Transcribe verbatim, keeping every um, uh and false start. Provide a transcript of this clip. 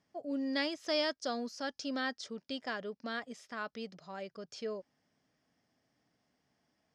उन्नाइस सय चौँसट्ठीमा छुट्टीका रूपमा स्थापित भएको थियो।